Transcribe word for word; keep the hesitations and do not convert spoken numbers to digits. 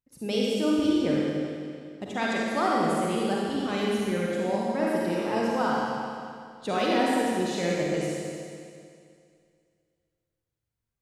may still be here. A tragic flood in the city left behind spiritual residue as well. Join us as we share the history.